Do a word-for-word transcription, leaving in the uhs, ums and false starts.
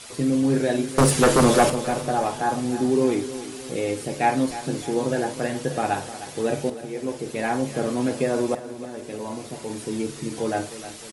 siendo muy realistas, creo que nos va a tocar trabajar muy duro y eh, sacarnos el sudor de la frente para poder conseguir lo que queramos, pero no me queda duda de que lo vamos a conseguir, Nicolás.